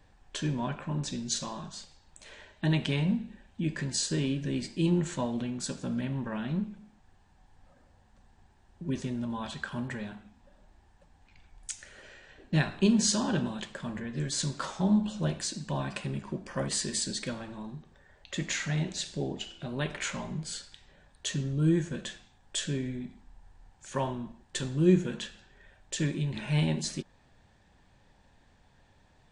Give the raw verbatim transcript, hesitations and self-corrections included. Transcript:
two microns in size. And again, you can see these infoldings of the membrane within the mitochondria. Now, inside a mitochondria, there are some complex biochemical processes going on to transport electrons to move it to from to move it to enhance the